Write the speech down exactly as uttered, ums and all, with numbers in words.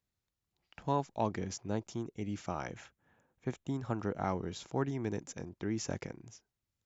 twelve August nineteen eighty-five, fifteen hundred hours forty minutes and three seconds.